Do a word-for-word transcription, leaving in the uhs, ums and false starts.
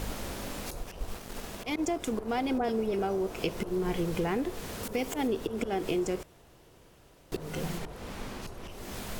En jatugo mane maluye mawuok e piny mar England? Bethany England en jatugo England.